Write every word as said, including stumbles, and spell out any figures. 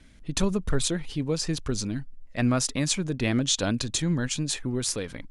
He told the purser he was his prisoner, and must answer the damage done to two merchants who were slaving.